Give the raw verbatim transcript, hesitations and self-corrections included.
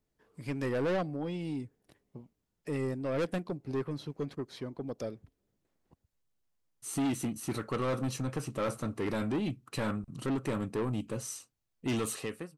En general era muy... eh, no era tan complejo en su construcción como tal. Sí, sí, sí recuerdo haberme hecho una casita bastante grande y quedan relativamente bonitas. Y los jefes,